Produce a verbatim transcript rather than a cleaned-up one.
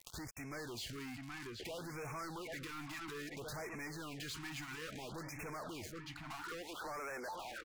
fifty metres. We go to the homework to go and get the, the tape measure and just measure it out, mate. What did you come up with? What did you come up with? It was one of them